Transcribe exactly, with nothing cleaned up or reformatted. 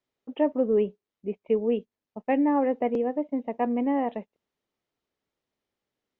reproduir, distribuir o fer-ne obres derivades sense cap mena de restricció.